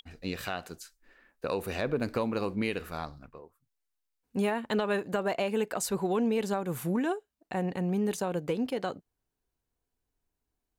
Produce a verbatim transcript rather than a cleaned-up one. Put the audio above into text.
en je gaat het erover hebben, dan komen er ook meerdere verhalen naar boven. Ja, en dat we, dat we eigenlijk, als we gewoon meer zouden voelen en, en minder zouden denken, dat,